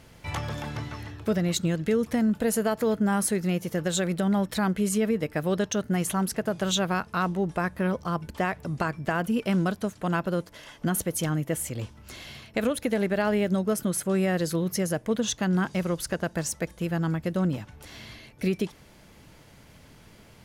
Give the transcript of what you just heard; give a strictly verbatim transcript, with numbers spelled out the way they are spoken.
Во денешниот билтен, председателот на Соединетите држави Доналд Трамп изјави дека водачот на исламската држава Абу Бакр ал-Багдади е мртов по нападот на специјалните сили. Европските либерали едногласно усвоија резолуција за поддршка на европската перспектива на Македонија. Критик